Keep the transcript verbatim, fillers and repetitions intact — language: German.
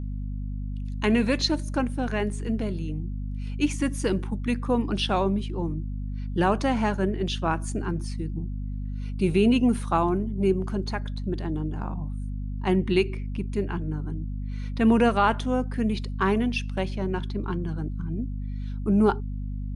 Eine Wirtschaftskonferenz in Berlin. Ich sitze im Publikum und schaue mich um. Lauter Herren in schwarzen Anzügen. Die wenigen Frauen nehmen Kontakt miteinander auf. Ein Blick gibt den anderen. Der Moderator kündigt einen Sprecher nach dem anderen an und nur